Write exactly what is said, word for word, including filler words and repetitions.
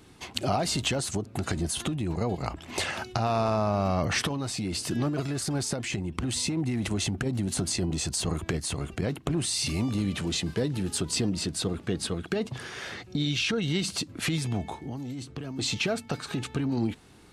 А сейчас вот, наконец, в студии. Ура-ура. А, что у нас есть? Номер для смс-сообщений. Плюс семь девятьсот восемьдесят пять девятьсот семьдесят сорок пять сорок пять. Плюс семь девятьсот восемьдесят пять девятьсот семьдесят сорок пять сорок пять. И еще есть Facebook. Он есть прямо сейчас, так сказать, в прямом эфире.